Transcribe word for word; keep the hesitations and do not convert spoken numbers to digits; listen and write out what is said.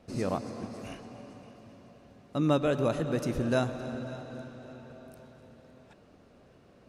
كثيرا. أما بعد، أحبتي في الله،